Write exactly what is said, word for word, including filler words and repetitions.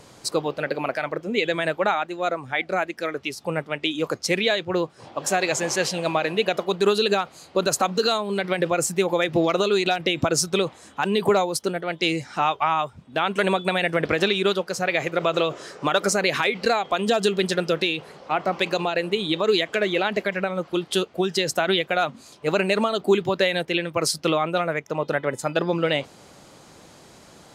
తీసుకోబోతున్నట్టుగా మనకు కనపడుతుంది. ఏదేమైనా కూడా ఆదివారం హైడ్రా అధికారులు తీసుకున్నటువంటి ఈ యొక్క చర్య ఇప్పుడు ఒకసారిగా సెన్సేషన్గా మారింది. గత కొద్ది రోజులుగా కొంత స్తబ్దుగా ఉన్నటువంటి పరిస్థితి, ఒకవైపు వరదలు ఇలాంటి పరిస్థితులు అన్నీ కూడా వస్తున్నటువంటి దాంట్లో నిమగ్నమైనటువంటి ప్రజలు ఈరోజు ఒక్కసారిగా హైదరాబాద్లో మరొకసారి హైడ్రా పంజా జుల్పించడంతో హాట్ టాపిక్గా మారింది. ఎవరు ఎక్కడ ఎలాంటి కట్టడాలను కూల్చు కూల్చేస్తారు, ఎక్కడ ఎవరి నిర్మాణం కూలిపోతాయనో తెలియని పరిస్థితుల్లో ఆందోళన వ్యక్తమవుతున్నటువంటి సందర్భంలోనే